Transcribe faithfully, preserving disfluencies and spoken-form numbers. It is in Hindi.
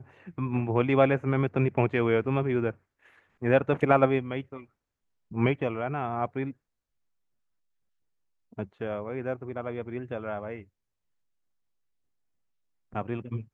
होली वाले समय में तो नहीं पहुंचे हुए हो तुम अभी उधर। इधर तो फिलहाल अभी मई चल मई चल रहा है ना, अप्रैल। अच्छा, वही इधर तो फिलहाल अभी अप्रैल चल रहा है भाई। अप्रैल का